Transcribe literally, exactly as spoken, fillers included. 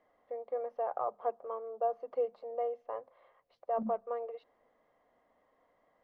Çünkü mesela apartmanda site içindeysen işte apartman giriş